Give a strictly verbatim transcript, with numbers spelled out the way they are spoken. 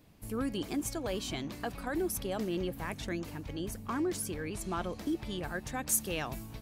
through the installation of Cardinal Scale Manufacturing Company's Armor Series Model E P R truck scale.